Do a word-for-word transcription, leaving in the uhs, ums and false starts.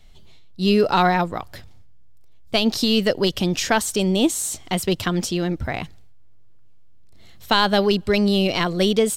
You are our rock. Thank you that we can trust in this as we come to you in prayer. Father, we bring you our leaders